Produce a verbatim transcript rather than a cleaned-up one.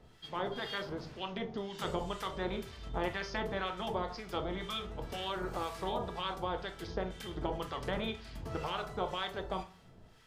BioNTech has responded to the government of Delhi and it has said there are no vaccines available for uh, from the Bharat Biotech to send to the government of Delhi. The Bharat Biotech company